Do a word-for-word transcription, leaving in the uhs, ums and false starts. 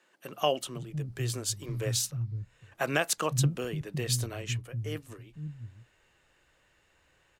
and ultimately the business investor. And that's got to be the destination for every